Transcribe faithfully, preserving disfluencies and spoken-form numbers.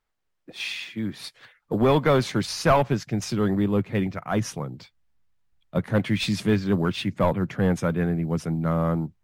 Shoot. Will Goes herself is considering relocating to Iceland, a country she's visited where she felt her trans identity was a non